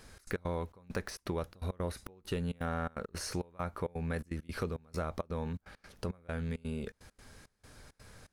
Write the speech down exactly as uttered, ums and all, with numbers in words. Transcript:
kontextu a toho rozpoltenia Slovákov medzi východom a západom. To ma veľmi